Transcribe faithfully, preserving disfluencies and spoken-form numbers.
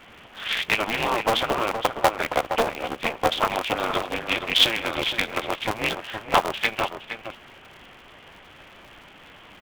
Y lo mismo nos pasa con el plan de cartón, es decir, pasamos en el dos mil dieciséis de doscientos ocho mil a doscientos